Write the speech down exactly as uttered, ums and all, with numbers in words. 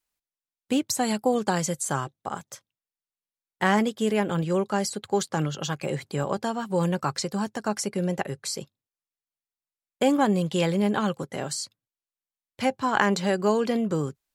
Pipsa ja kultaiset saappaat. Äänikirjan on julkaissut kustannusosakeyhtiö Otava vuonna kaksituhattakaksikymmentäyksi. Englanninkielinen alkuteos. Peppa and her Golden Boot.